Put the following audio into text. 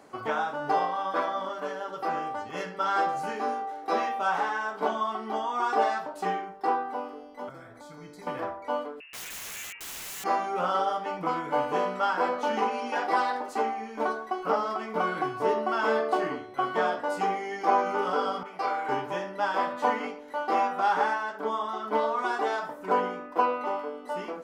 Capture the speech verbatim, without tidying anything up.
I've got one elephant in my zoo. If I had one more, I'd have two. Alright, so we tune now. Two hummingbirds in my tree. I got two hummingbirds in my tree. I've got two hummingbirds in my tree. If I had one more, I'd have three. See?